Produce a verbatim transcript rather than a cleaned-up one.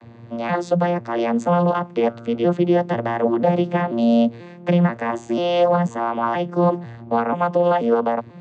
Ya, supaya kalian selalu update video-video terbaru dari kami. Terima kasih. Wassalamualaikum warahmatullahi wabarakatuh.